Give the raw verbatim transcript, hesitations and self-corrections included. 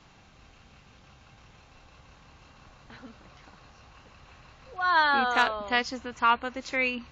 Oh my gosh. Whoa! He t- touches the top of the tree.